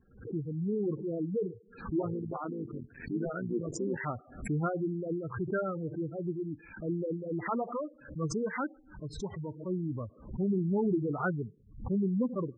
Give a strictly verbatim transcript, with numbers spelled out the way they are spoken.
فيها النور فيها البر. الله يرضى عليكم. إذا عندي نصيحة في هذه الختام وفي هذه الحلقة، نصيحة الصحبة الطيبة، هم المورد العذب، هم النهر